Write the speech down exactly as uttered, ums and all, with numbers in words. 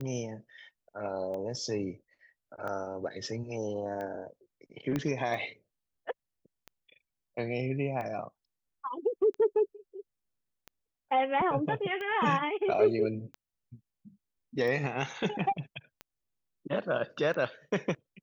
nghe uh, let's see uh, bạn sẽ nghe uh, Hiếu thứ hai. Em nghe Hiếu thứ hai không? Em bé không thích Hiếu thứ hai. Trời gì mình vậy hả? Chết rồi, chết rồi.